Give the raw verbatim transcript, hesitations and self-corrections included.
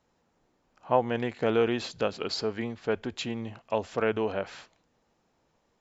how many calories does a serving Fettuccine Alfredo have